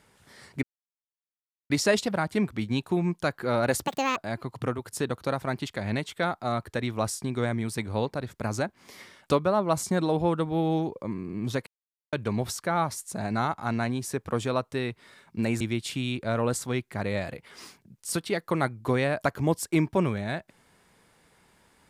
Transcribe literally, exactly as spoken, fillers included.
Když se ještě vrátím k bídníkům, tak respektive jako k produkci doktora Františka Henečka, který vlastní Goya Music Hall tady v Praze, to byla vlastně dlouhou dobu, řekněme, domovská scéna a na ní si prožila ty největší role svojí kariéry. Co ti jako na Goye tak moc imponuje?